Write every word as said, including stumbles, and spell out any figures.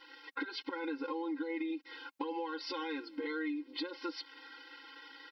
Chris Pratt as Owen Grady. Omar Sy as Barry. Justice